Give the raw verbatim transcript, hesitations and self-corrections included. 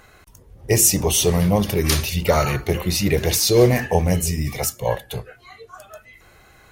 Essi possono inoltre identificare e perquisire persone o mezzi di trasporto.